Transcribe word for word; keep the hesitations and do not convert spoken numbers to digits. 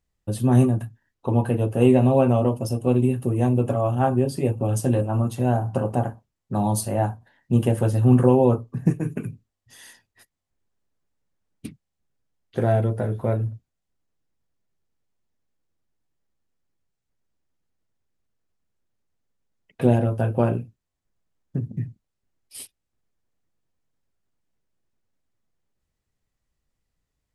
Entonces imagínate, como que yo te diga, no, bueno, ahora paso todo el día estudiando, trabajando, y eso, y después salir en la noche a trotar. No, o sea, ni que fueses un robot. Claro, tal cual. Claro, tal cual.